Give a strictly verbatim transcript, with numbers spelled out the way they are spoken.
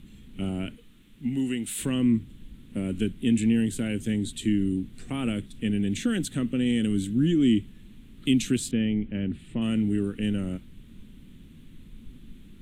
uh, moving from uh, the engineering side of things to product in an insurance company, and it was really interesting and fun. We were in a